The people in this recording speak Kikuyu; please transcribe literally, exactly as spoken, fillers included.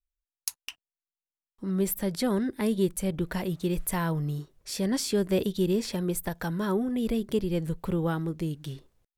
Mister John aigĩte nduka igĩrĩ taũni. Ciana ciothe igĩrĩ cia Mister Kamau nĩ iraingĩrire thukuru wa mũthingi.